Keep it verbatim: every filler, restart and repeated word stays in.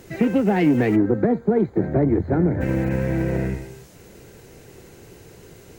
Super Value Menu, the best place to spend your summer.